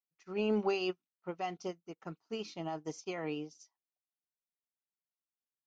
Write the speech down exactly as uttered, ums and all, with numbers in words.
Dreamwave prevented the completion of the series.